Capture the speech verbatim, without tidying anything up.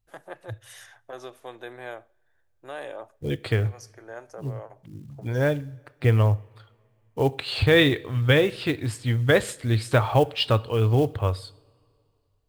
Also von dem her, naja, Okay. wieder was gelernt, aber Ja, komisch. genau. Okay, welche ist die westlichste Hauptstadt Europas?